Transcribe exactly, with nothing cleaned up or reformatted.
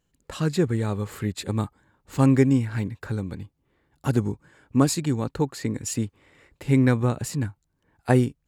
ꯊꯥꯖꯕ ꯌꯥꯕ ꯐ꯭ꯔꯤꯖ ꯑꯃ ꯐꯪꯒꯅꯤ ꯍꯥꯏꯅ ꯈꯜꯂꯝꯕꯅꯤ, ꯑꯗꯨꯕꯨ ꯃꯁꯤꯒꯤ ꯋꯥꯊꯣꯛꯁꯤꯡ ꯑꯁꯤ ꯊꯦꯡꯅꯕ ꯑꯁꯤꯅ ꯑꯩ